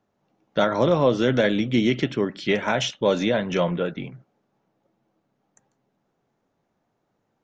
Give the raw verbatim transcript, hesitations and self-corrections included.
در حال حاضر در لیگ یک ترکیه هشت بازی انجام دادیم.